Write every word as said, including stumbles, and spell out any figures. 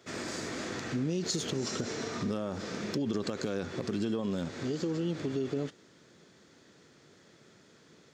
Имеется стружка. Да, пудра такая определенная. Это уже не пудра, это прям